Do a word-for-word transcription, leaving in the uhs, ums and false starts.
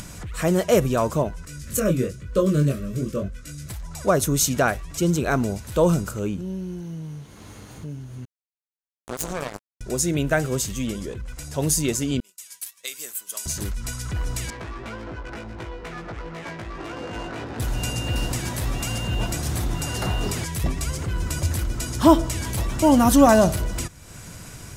还能 App 遥控，再远都能两人互动，外出携带、肩颈按摩都很可以。嗯嗯、我是一名单口喜剧演员，同时也是一名 A 片服装师。好，帮我拿出来了。